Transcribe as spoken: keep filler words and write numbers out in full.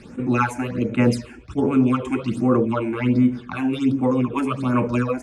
last night against Portland, one twenty-four to one ninety. I leaned Portland. It wasn't a final play last